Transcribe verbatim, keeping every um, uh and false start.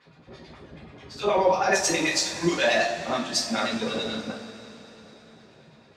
So I think it's true that I'm just not gonna